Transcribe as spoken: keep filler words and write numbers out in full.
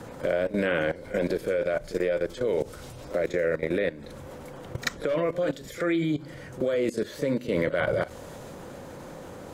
uh, now and defer that to the other talk by Jeremy Lind. So I want to point to three ways of thinking about that